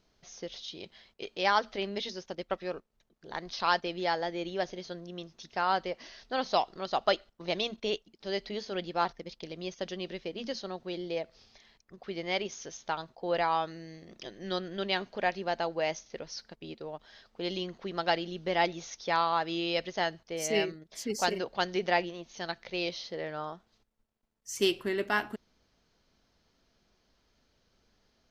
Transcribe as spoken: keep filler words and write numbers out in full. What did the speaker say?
esserci e, e altre invece sono state proprio lanciate via alla deriva, se ne sono dimenticate. Non lo so, non lo so. Poi ovviamente ti ho detto io sono di parte perché le mie stagioni preferite sono quelle in cui Daenerys sta ancora, mm, non, non è ancora arrivata a Westeros, capito? Quelle lì in cui magari libera gli schiavi, è presente? Sì, Mm, sì, sì. Quando, quando i draghi iniziano a crescere, no? Sì, quelle pa-